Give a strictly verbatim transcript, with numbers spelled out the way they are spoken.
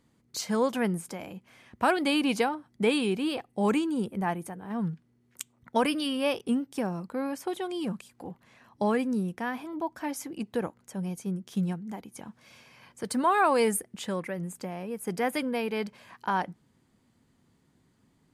Children's Day. 바로 내일이죠. 내일이 어린이날이잖아요. 어린이의 인격을 소중히 여기고 어린이가 행복할 수 있도록 정해진 기념날이죠. So tomorrow is Children's Day. It's a designated uh,